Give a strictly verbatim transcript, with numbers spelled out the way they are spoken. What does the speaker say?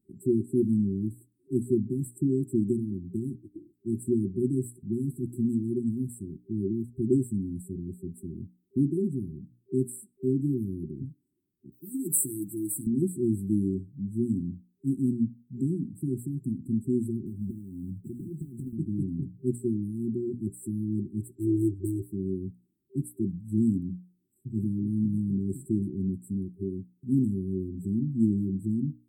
to achieve in life. It's your best tool to get out of debt. It's your biggest wealth accumulating asset, or wealth producing asset, I should say. Your day job. It's a variety. I would say, Jason, this is the gym. And, and don't for a second confuse that with brain. The day job is not brain. It's reliable, it's solid, it's always there for you. It's the gym. As I learned when I was still in the camp here. You know, you're a gym. You're a gym.